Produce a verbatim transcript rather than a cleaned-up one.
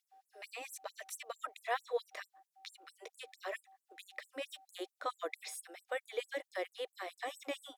मैं इस बात से बहुत डरा हुआ था कि बंद के कारण बेकर मेरे केक का ऑर्डर समय पर डिलीवर कर ही पाएगा या नहीं।